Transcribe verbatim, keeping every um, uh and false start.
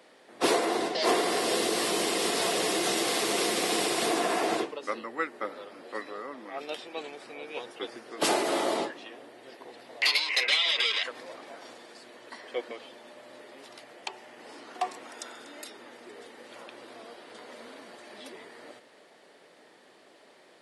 Dando vueltas alrededor, ¿no? Çok hoş.